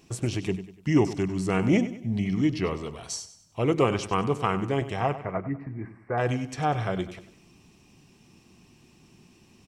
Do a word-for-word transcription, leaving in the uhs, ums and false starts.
باعث میشه که بیفته رو زمین نیروی جاذبه است. حالا دانشمندا فهمیدن که هر چقدر یه چیزی سریعتر حرکت